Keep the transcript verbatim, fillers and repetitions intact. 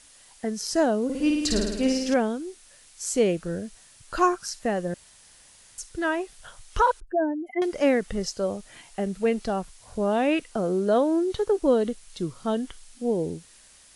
And so he took his drum, saber, cock's feather, knife, pop-gun, and air-pistol, and went off quite alone to the wood to hunt wolves.